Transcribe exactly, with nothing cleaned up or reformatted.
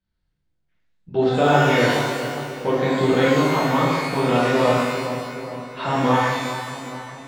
Busca la guerra, porque en tu reino jamás podrán llevar, jamás.